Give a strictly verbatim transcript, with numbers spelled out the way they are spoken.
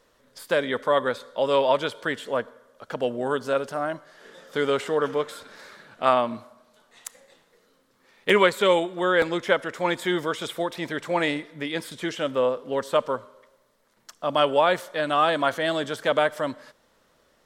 Study your progress, although I'll just preach like a couple words at a time through those shorter books. Um, anyway, so we're in Luke chapter twenty-two, verses fourteen through twenty, the institution of the Lord's Supper. Uh, my wife and I and my family just got back from